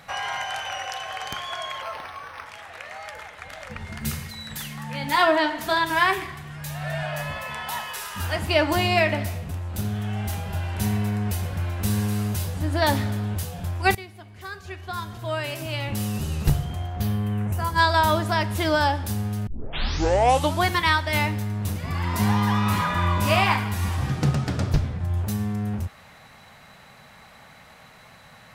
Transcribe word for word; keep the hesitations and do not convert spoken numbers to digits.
Yeah, now we're having fun, right? Let's get weird. This is a, we're gonna do some country funk for you here. A song I always like to, uh, for all the women out there. Yeah.